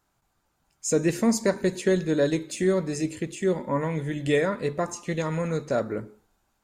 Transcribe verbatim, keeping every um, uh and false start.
Sa défense perpétuelle de la lecture des écritures en langue vulgaire est particulièrement notable.